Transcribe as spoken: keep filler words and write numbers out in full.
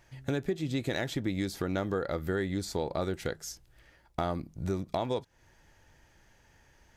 And the P G G can actually be used for a number of very useful other tricks. Um, the envelope